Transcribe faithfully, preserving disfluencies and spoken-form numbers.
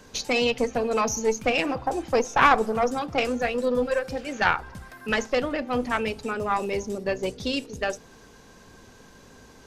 tem a questão do nosso sistema, como foi sábado, nós não temos ainda o número atualizado, mas pelo levantamento manual mesmo das equipes, das